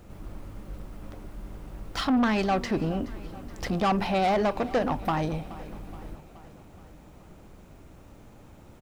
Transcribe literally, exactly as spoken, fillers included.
ทำไมเราถึงถึงยอมแพ้แล้วก็เดินออกไป